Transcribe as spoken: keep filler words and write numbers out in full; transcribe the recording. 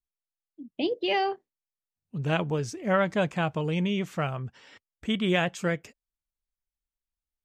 Thank you. That was Erica Cappellini from Pediatric